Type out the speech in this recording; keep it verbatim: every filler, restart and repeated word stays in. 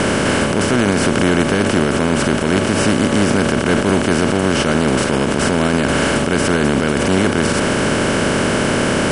Postavljene su prioriteti u ekonomskoj politici i iznete preporuke za poboljšanje uslova poslovanja. U predstavljanju Bele knjige prisustvovali